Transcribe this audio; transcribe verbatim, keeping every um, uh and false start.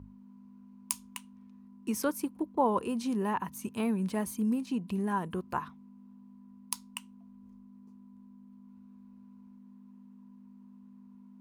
Ìṣọ̀tìpúpọ̀ èjìlá àti ẹ̀rin já sí méjìdínláàádọ́ta.